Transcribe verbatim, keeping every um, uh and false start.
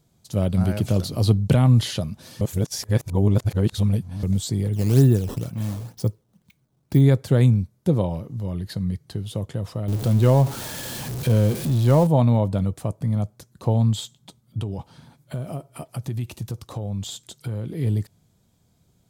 världen, Nej, vilket alltså, alltså branschen för ett som museer, gallerier och sådär. Mm. Så att det tror jag inte var, var liksom mitt huvudsakliga skäl, utan jag, eh, jag var nog av den uppfattningen att konst då, eh, att det är viktigt att konst eh, är liksom